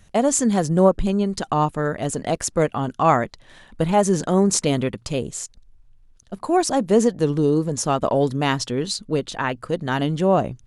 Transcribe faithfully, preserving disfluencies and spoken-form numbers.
Edison has no opinion to offer as an expert on art, but has his own standard of taste. Of course, I visited the Louvre and saw the old masters, which I could not enjoy.